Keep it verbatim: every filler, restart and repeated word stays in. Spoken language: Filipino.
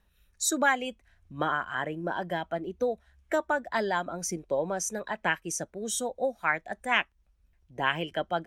Subalit, maaaring maagapan ito kapag alam ang sintomas ng atake sa puso o heart attack. Dahil kapag